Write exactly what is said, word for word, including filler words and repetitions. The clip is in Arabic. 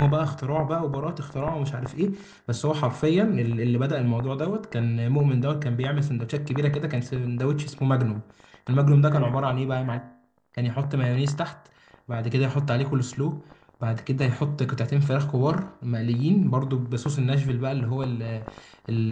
هو بقى اختراع بقى وبراءة اختراع ومش عارف ايه. بس هو حرفيا ال- اللي بدأ الموضوع دوت كان مؤمن دوت، كان بيعمل سندوتشات كبيره كده، كان سندوتش اسمه ماجنوم. الماجنوم ده كان عباره عن ايه بقى يا معلم؟ كان يحط مايونيز تحت، بعد كده يحط عليه كول سلو، بعد كده يحط قطعتين فراخ كبار مقليين برضو بصوص الناشفيل بقى اللي هو ال